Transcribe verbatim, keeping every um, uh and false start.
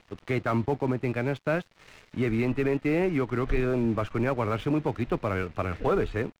que tampoco meten canastas, y evidentemente yo creo que en Baskonia guardarse muy poquito para el, para el jueves, ¿eh?